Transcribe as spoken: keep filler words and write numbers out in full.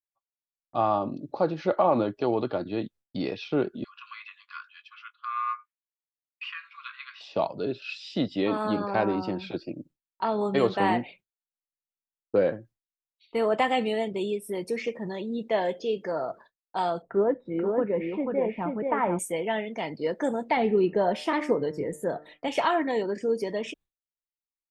啊，会计师二呢，给我的感觉也是有这么一点点感觉，就是它偏注在一个小的细节引开的一件啊事情，啊，我没有从明白，对。对，我大概明白你的意思，就是可能一的这个呃格局或者事件上会大一些，让人感觉更能带入一个杀手的角色。但是二呢，有的时候觉得是。